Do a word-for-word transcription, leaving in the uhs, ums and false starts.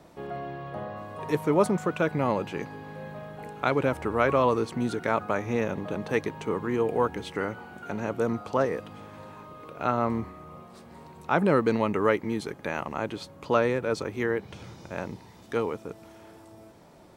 If it wasn't for technology, I would have to write all of this music out by hand and take it to a real orchestra and have them play it. Um, I've never been one to write music down. I just play it as I hear it and go with it.